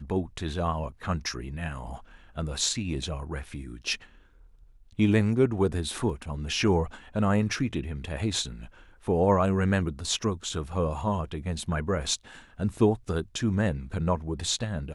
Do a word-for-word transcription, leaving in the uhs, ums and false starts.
boat is our country now, and the sea is our refuge." He lingered with his foot on the shore, and I entreated him to hasten, for I remembered the strokes of her heart against my breast, and thought that two men could not withstand